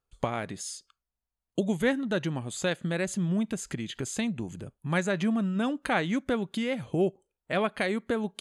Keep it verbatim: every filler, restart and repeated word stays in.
Pares. O governo da Dilma Rousseff merece muitas críticas, sem dúvida, mas a Dilma não caiu pelo que errou, ela caiu pelo